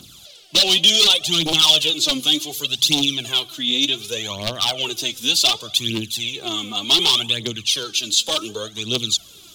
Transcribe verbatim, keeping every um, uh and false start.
But we do like to acknowledge it, and so I'm thankful for the team and how creative they are. I want to take this opportunity. Um, uh, my mom and dad go to church in Spartanburg. They live in